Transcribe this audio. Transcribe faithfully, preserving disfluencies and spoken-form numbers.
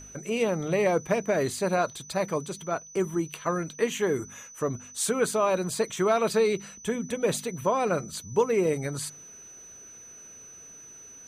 And Ian Leo Pepe set out to tackle just about every current issue, from suicide and sexuality to domestic violence, bullying and...